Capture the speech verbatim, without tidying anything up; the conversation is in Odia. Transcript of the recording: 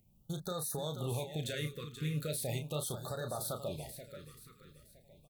ତ ସ୍ୱଗୃହକୁ ଯାଇ ପତ୍ନୀଙ୍କ ସହିତ ସୁଖରେ ବାସ କଲେ।